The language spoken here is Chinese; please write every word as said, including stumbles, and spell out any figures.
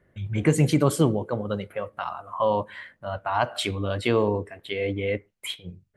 每个星期都是我跟我的女朋友打，然后呃打久了就感觉也挺